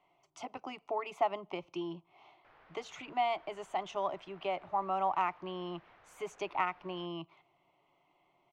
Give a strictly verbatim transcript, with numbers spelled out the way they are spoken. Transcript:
typically forty-seven fifty. This treatment is essential if you get hormonal acne, cystic acne,